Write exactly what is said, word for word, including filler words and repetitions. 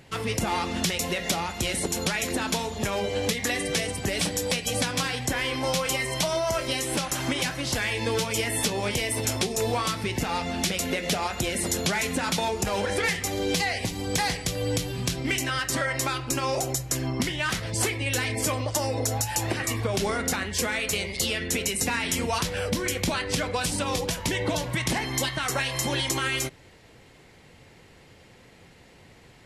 Talk, make them talk, yes. Right about now, me bless, bless, bless. Say this is my time, oh yes, oh yes. So me have to shine, oh yes, oh yes. Who want to talk, make them talk, yes. Right about now, hey, hey. Me not turn back now. Me a see the light somehow. Cause if you work and try, then aim for the sky, you are reap what you go sow. Me come to take what I rightfully mine.